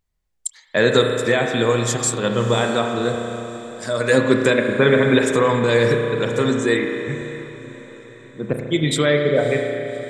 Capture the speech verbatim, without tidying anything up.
يعني انت كنت عارف اللي هو الشخص الغلبان بقى قاعد لوحده ده. هو ده كنت انا كنت انا بحب الاحترام ده. الاحترام ازاي؟ بتحكي لي شويه كده حاجات.